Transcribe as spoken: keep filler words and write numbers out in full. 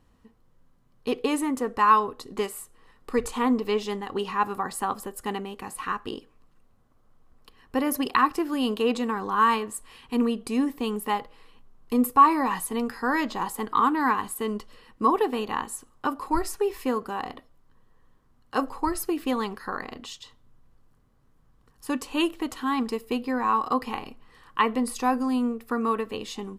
It isn't about this pretend vision that we have of ourselves that's going to make us happy. But as we actively engage in our lives and we do things that inspire us and encourage us and honor us and motivate us, of course we feel good. Of course we feel encouraged. So take the time to figure out, okay, I've been struggling for motivation.